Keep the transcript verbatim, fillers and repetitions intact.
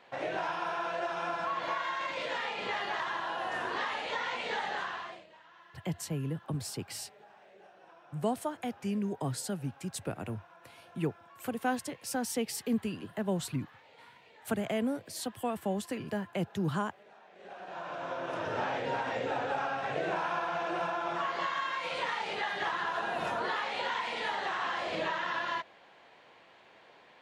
At tale om sex. Hvorfor er det nu også så vigtigt, spørger du? Jo, for det første så er sex en del af vores liv. For det andet så prøv at forestille dig, at du har